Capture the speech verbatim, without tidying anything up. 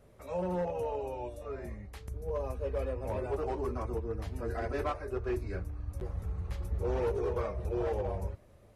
哦，对，哇，可以锻炼，哇，我这活度很好，这活度很好，哎，背吧，开始背体啊，哦，这个棒，哦。